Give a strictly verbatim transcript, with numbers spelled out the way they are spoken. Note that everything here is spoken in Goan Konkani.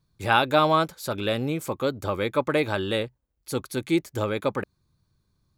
ह्या गांवांत सगल्यांनी फकत धवे कपडे घाल्ले, चकचकीत धवे कपडे.